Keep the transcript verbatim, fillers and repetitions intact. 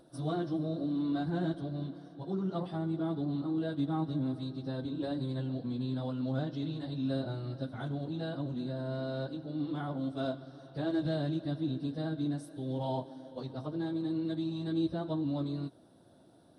أزواجه أمهاتهم وأولو الأرحام بعضهم أولى ببعض في كتاب الله من المؤمنين والمهاجرين إلا أن تفعلوا إلى أوليائكم معروفا كان ذلك في الكتاب مسطورا وإذ أخذنا من النبيين ميثاقهم ومن